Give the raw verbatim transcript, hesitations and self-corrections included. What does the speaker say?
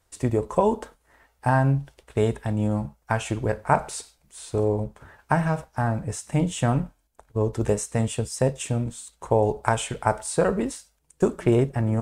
Studio Code and create a new Azure Web Apps. So I have an extension. Go to the extension section called Azure App Service to create a new